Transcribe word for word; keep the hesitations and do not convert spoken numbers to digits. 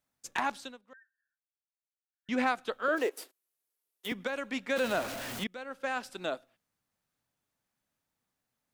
It's absent of grace. You have to earn it. You better be good enough. You better fast enough.